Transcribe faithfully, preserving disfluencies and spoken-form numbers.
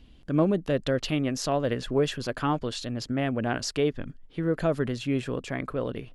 The moment that D'Artagnan saw that his wish was accomplished and his man would not escape him, he recovered his usual tranquility.